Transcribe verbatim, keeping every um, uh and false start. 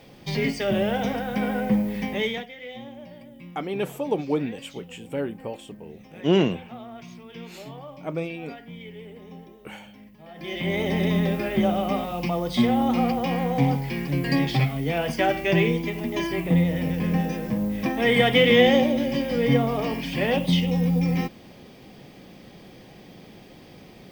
I mean, if Fulham win this, which is very possible. Mm. I mean,